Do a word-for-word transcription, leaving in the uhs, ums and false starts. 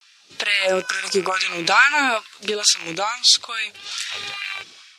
pre otprilike godinu dana. Bila sam u Danskoj